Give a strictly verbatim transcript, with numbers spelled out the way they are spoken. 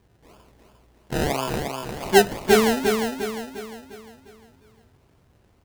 fifteen